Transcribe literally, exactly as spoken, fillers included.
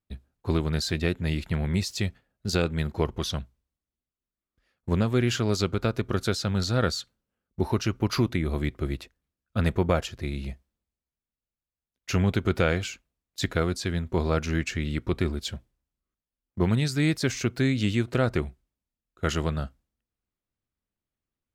коли вони сидять на їхньому місці за адмінкорпусом. Вона вирішила запитати про це саме зараз, бо хоче почути його відповідь, а не побачити її. «Чому ти питаєш?» – цікавиться він, погладжуючи її потилицю. «Бо мені здається, що ти її втратив», – каже вона.